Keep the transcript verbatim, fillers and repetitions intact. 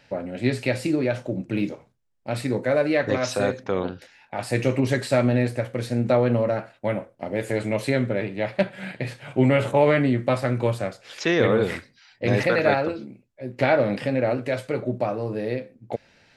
años. Y es que has ido y has cumplido. Has ido cada día a clase, Exacto. has hecho tus exámenes, te has presentado en hora. Bueno, a veces no siempre, ya es- uno es joven y pasan cosas. Sí, Pero obvio. en Nadie es perfecto. general, eh, claro, en general te has preocupado de